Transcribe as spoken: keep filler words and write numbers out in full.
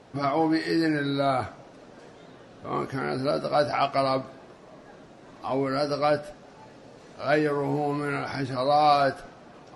فعوا بإذن الله، سواء كانت لدغة عقرب أو لدغة غيره من الحشرات